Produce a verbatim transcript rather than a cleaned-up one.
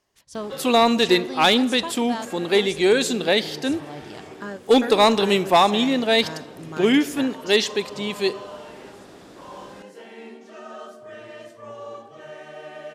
Hierzulande den Einbezug von religiösen Rechten, unter anderem im Familienrecht, prüfen respektive